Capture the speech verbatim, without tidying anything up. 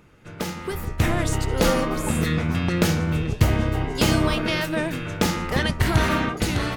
With pursed lips, you ain't never gonna come to